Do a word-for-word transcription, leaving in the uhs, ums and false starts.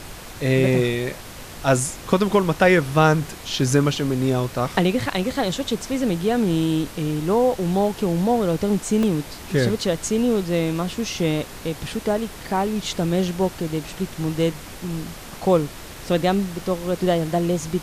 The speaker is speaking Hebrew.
אז קודם כל, מתי הבנת שזה מה שמניע אותך? אני אגיד לך, אני אגיד לך, אני חושבת שאצלי זה מגיע מלא הומור כהומור, אלא יותר מציניות. אני חושבת שהציניות זה משהו שפשוט היה לי קל להשתמש בו כדי פשוט להתמודד עם הכל. זאת אומרת, גם בתור, אתה יודע, ילדה לסבית